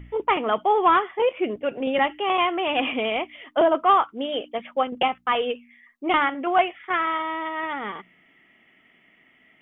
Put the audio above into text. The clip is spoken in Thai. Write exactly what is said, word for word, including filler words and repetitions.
มันแต่งแล้วปะวะเฮ้ยถึงจุดนี้แล้วแกแหมเออแล้วก็นี่จะชวนแกไปงานด้วยค่ะ